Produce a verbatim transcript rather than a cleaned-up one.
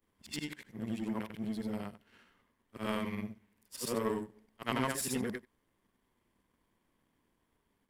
I'm using, not using that. Um, so I'm not seeing it.